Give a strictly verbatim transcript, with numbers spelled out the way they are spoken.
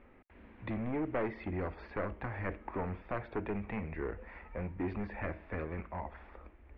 The nearby city of Celta had grown faster than Tanger, and business had fallen off.